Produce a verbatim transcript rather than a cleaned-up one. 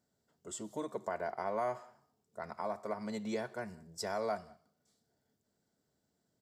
Bersyukur kepada Allah karena Allah telah menyediakan jalan